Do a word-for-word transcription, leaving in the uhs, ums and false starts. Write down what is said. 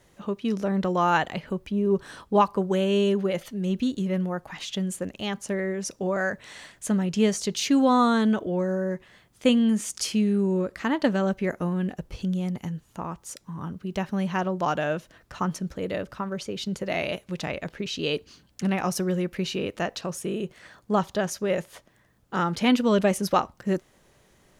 I hope you learned a lot. I hope you walk away with maybe even more questions than answers, or some ideas to chew on, or things to kind of develop your own opinion and thoughts on. We definitely had a lot of contemplative conversation today, which I appreciate. And I also really appreciate that Chelsea left us with um, tangible advice as well, because